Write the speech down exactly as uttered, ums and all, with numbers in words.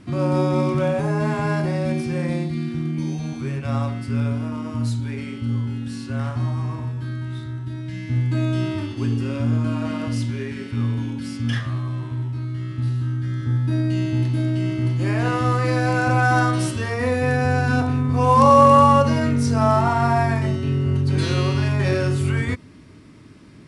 Serenity, moving up the speed of sounds, with the speed of sounds. And yet I'm still holding tight to this dream.